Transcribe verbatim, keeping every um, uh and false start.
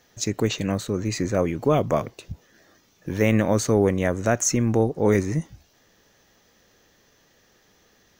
equation also, this is how you go about. Then also when you have that symbol, always